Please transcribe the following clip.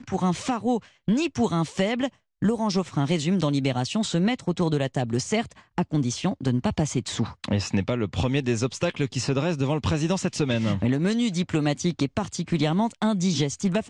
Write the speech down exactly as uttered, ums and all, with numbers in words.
pour un faraud ni pour un faible. Laurent Geoffrin résume dans Libération: se mettre autour de la table, certes, à condition de ne pas passer dessous. Et ce n'est pas le premier des obstacles qui se dresse devant le président cette semaine. Mais le menu diplomatique est particulièrement indigeste. Il va